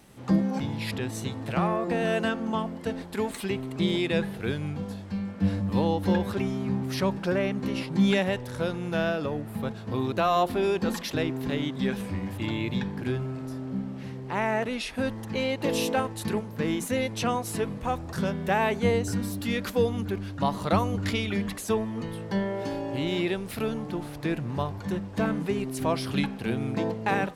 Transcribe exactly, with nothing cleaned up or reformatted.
Kisten, sie tragen eine Matte, drauf liegt ihr Freund, wo von klein auf schon gelähmt ist, nie hat können laufen. Und dafür das geschleift haben die fünf ihre Gründe. Er ist heute in der Stadt, drum weiss ich die Chance packen. Der Jesus tut Wunder, macht kranke Leute gesund. Ihrem Freund auf der Matte, dem wird's fast chli trümmelig. Er